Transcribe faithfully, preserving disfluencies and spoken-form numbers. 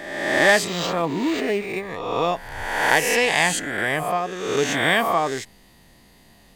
That's so well, I'd say ask your grandfather, but your grandfather's